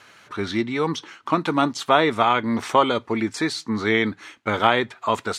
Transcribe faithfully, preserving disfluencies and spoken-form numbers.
Präsidiums konnte man zwei Wagen voller Polizisten sehen, bereit, auf das